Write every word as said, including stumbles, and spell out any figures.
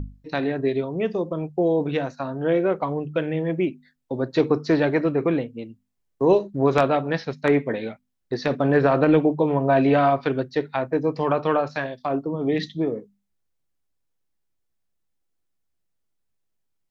थालियां दे रहे होंगे तो अपन को भी आसान रहेगा काउंट करने में भी। और बच्चे खुद से जाके तो देखो लेंगे नहीं, तो वो ज्यादा अपने सस्ता ही पड़ेगा। जैसे अपन ने ज्यादा लोगों को मंगा लिया फिर बच्चे खाते तो थोड़ा थोड़ा सा है, फालतू में वेस्ट भी होएगा।